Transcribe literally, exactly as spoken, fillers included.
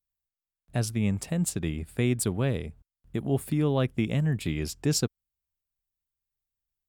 As the intensity fades away, it will feel like the energy is dissipating.